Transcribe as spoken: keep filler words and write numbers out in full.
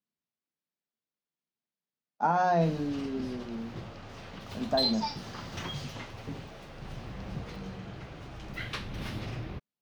Ah, el, el timer.